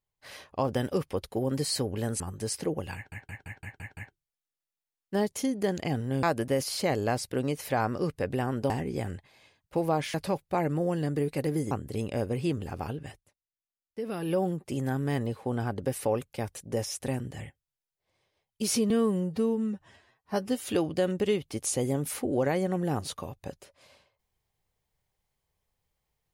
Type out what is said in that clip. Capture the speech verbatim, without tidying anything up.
av den uppåtgående solens strålar. När tiden ännu hade dess källa sprungit fram uppe bland bergen, på vars toppar molnen brukade vandring över himlavalvet. Det var långt innan människorna hade befolkat dess stränder. I sin ungdom hade floden brutit sig en fåra genom landskapet.